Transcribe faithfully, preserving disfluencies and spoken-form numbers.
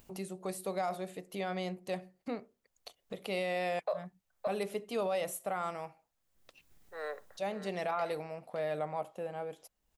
su questo caso effettivamente, perché all'effettivo poi è strano. Mm, Già in mm, generale comunque la morte di una persona.